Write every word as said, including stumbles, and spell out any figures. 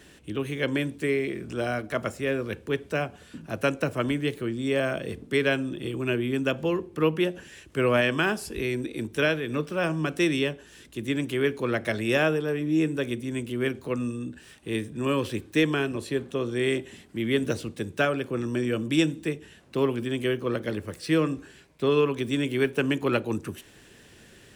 y lógicamente la capacidad de respuesta a tantas familias que hoy día esperan eh, una vivienda por, propia, pero además en, entrar en otras materias que tienen que ver con la calidad de la vivienda, que tienen que ver con eh, nuevos sistemas, ¿no es cierto?, de viviendas sustentables con el medio ambiente, todo lo que tiene que ver con la calefacción, todo lo que tiene que ver también con la construcción.